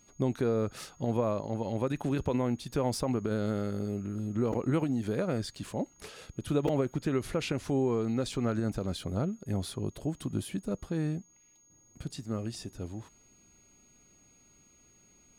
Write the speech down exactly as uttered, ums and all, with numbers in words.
Donc euh, on, va, on, va, on va découvrir pendant une petite heure ensemble ben, leur, leur univers et ce qu'ils font. Mais tout d'abord, on va écouter le Flash Info national et international et on se retrouve tout de suite après. Petite Marie, c'est à vous.